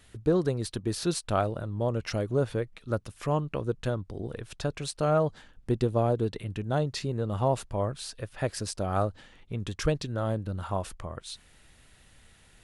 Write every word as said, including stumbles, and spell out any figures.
The building is to be systyle and monotriglyphic. Let the front of the temple, if tetrastyle, be divided into nineteen and a half parts, if hexastyle, into twenty-nine and a half parts.